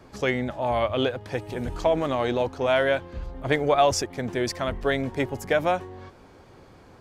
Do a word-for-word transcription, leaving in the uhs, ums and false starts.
clean or a litter pick in the common or your local area. I think what else it can do is kind of bring people together.